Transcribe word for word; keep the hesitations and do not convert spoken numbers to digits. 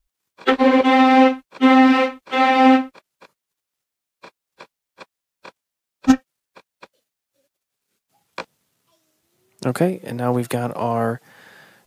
Okay, and now we've got our